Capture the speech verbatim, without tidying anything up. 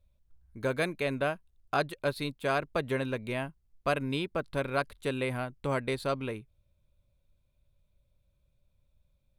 ਗਗਨ ਕਹਿੰਦਾ ਅੱਜ ਅਸੀਂ ਚਾਰ ਭੱਜਣ ਲੱਗਿਆਂ ਪਰ ਨੀਂਹ ਪੱਥਰ ਰੱਖ ਚੱਲੇ ਹਾਂ ਤੁਹਾਡੇ ਸਭ ਲਈ.